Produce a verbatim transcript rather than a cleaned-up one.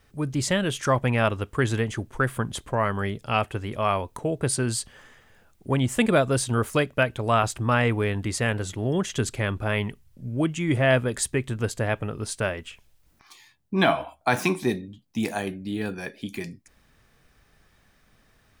With DeSantis dropping out of the presidential preference primary after the Iowa caucuses, when you think about this and reflect back to last May when DeSantis launched his campaign, would you have expected this to happen at this stage? No. I think that the idea that he could